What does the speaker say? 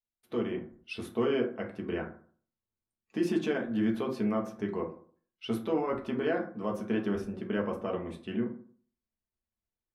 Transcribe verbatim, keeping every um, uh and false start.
Истории. шестое октября. тысяча девятьсот семнадцатый год. шестого октября, двадцать третьего сентября по старому стилю.